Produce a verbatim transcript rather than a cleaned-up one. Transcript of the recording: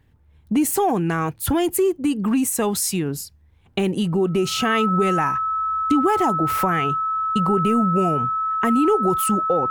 The sun na twenty degrees Celsius and e go dey shine wella. The weather go fine, e go dey warm and e no go too hot.